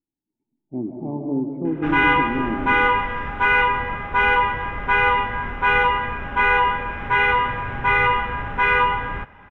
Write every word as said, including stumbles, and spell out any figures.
and how their children